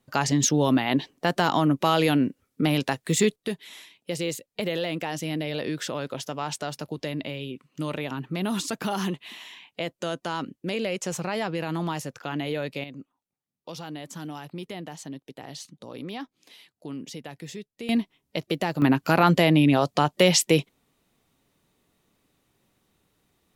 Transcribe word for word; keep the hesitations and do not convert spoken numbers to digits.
takaisin Suomeen? Tätä on paljon meiltä kysytty ja siis edelleenkään siihen ei ole yksioikoista vastausta, kuten ei Norjaan menossakaan. Et tota, meille itse asiassa rajaviranomaisetkaan ei oikein osanneet sanoa, että miten tässä nyt pitäisi toimia, kun sitä kysyttiin, että pitääkö mennä karanteeniin ja ottaa testi.